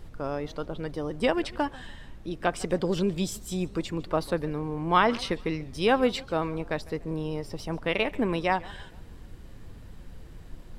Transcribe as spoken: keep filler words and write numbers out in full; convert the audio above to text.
и что должна делать девочка, и как себя должен вести почему-то по-особенному мальчик или девочка. Мне кажется, это не совсем корректным, и я